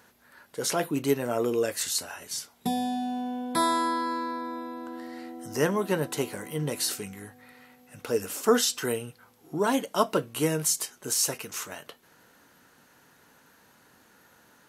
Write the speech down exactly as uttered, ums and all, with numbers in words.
just like we did in our little exercise. And then we're going to take our index finger and play the first string right up against the second fret.